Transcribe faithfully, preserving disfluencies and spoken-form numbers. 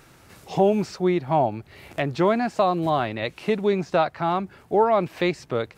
Home Sweet Home, and join us online at kid wings dot com or on Facebook